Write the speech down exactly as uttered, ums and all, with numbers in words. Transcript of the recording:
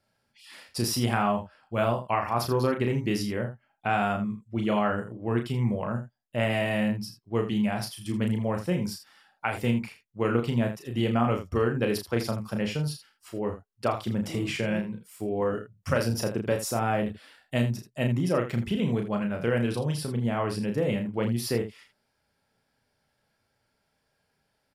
to see how, well, our hospitals are getting busier. Um, we are working more and we're being asked to do many more things. I think we're looking at the amount of burden that is placed on clinicians for documentation, for presence at the bedside. And, and these are competing with one another. And there's only so many hours in a day. And when you say,